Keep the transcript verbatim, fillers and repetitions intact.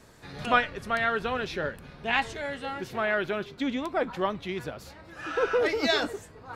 It's my, it's my Arizona shirt. That's your Arizona shirt? This is my Arizona shirt. Dude, you look like drunk Jesus. Wait, yes.